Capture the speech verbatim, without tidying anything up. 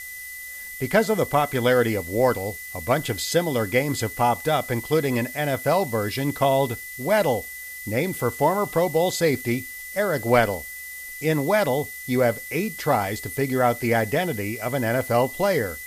Because of the popularity of Wordle, a bunch of similar games have popped up, including an N F L version called Weddle, named for former Pro Bowl safety Eric Weddle. In Weddle, you have eight tries to figure out the identity of an N F L player.